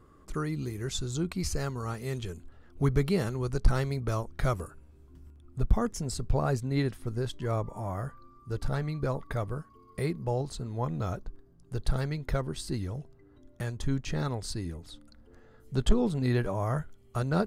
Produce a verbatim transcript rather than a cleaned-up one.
three liter Suzuki Samurai engine. We begin with the timing belt cover. The parts and supplies needed for this job are the timing belt cover, eight bolts and one nut, the timing cover seal, and two channel seals. The tools needed are a nut